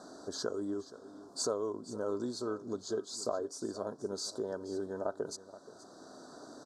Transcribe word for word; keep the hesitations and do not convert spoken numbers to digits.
to show you. So, you know, these are legit sites. These aren't going to scam you. You're not going to